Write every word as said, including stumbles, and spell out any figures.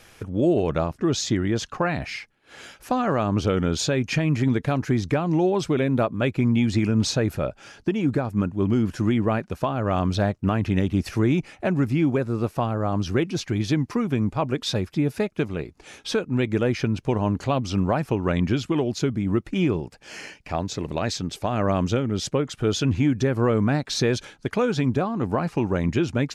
at Ward after a serious crash. Firearms owners say changing the country's gun laws will end up making New Zealand safer. The new government will move to rewrite the Firearms Act nineteen eighty-three and review whether the Firearms Registry is improving public safety effectively. Certain regulations put on clubs and rifle ranges will also be repealed. Council of Licensed Firearms Owners spokesperson Hugh Devereux Max says the closing down of rifle ranges makes